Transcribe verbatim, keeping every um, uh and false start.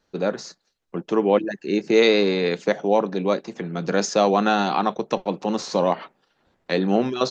في درس. قلت له بقول لك ايه، في في حوار دلوقتي في المدرسه، وانا انا كنت غلطان الصراحه. المهم